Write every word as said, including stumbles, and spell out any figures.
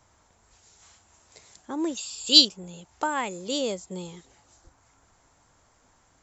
а мы сильные полезные